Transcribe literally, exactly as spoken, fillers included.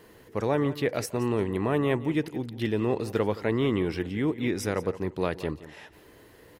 В парламенте основное внимание будет уделено здравоохранению, жилью и заработной плате.